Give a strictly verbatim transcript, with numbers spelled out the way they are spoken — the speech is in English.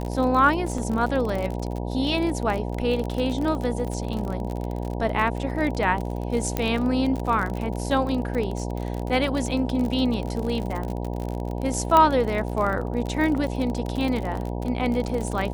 So long as his mother lived, he and his wife paid occasional visits to England, but after her death, his family and farm had so increased that it was inconvenient to leave them. His father, therefore, returned with him to Canada and ended his life